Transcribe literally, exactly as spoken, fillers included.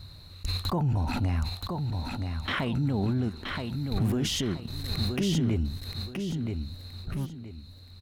con ngọt ngào, con ngọt ngào. Hãy nỗ lực, hãy nỗ lực với sự kiên định, kiên định.